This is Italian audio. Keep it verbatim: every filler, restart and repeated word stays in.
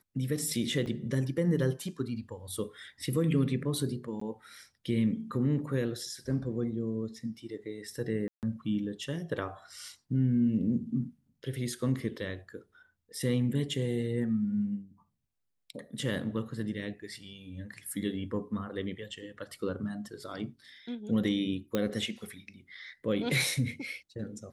diversi, cioè di- dal- dipende dal tipo di riposo. Se voglio un riposo tipo che comunque allo stesso tempo voglio sentire che stare tranquillo, eccetera, mm, preferisco anche il reg. Se invece mm, c'è qualcosa di reg, sì, anche il figlio di Bob Marley mi piace particolarmente, sai? Mhm. Uno dei quarantacinque figli. Poi, cioè, non so.